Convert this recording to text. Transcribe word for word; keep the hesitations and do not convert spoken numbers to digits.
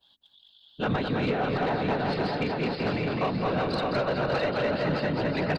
La majoria de les vegades és difícil i incòmode sobre desaparèixer sense complicacions.